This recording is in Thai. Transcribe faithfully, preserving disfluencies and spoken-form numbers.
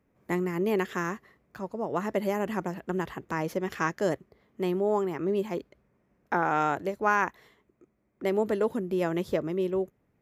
ดังนั้นเนี่ยนะคะเขาก็บอกว่าให้เป็นทายาทลำดับถัดไปใช่ไหมคะเกิดในม่วงเนี่ยไม่มีทายเอ่อเรียกว่าในม่วงเป็นลูกคนเดียวในเขียวไม่มีลูก